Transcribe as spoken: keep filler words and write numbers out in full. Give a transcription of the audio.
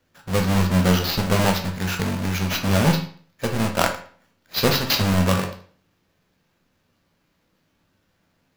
Возможно, даже судомостник решил убежить с мест. Это не так. Все совсем наоборот.